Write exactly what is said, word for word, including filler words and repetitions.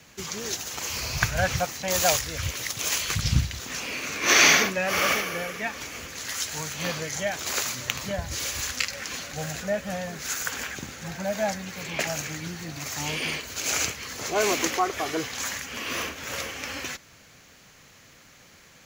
Ara succeda hogi. Leer leer gया, उसमें लग गया, गया. वो मुकले थे, मुकले थे अभी तो ऊपर बिजली के दिखाओ तो. ओए मत ऊपर पागल.